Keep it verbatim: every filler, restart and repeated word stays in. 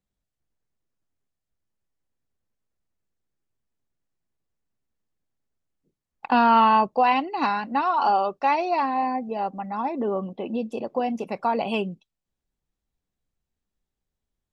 À, quán hả? Nó ở cái à, giờ mà nói đường tự nhiên chị đã quên, chị phải coi lại hình.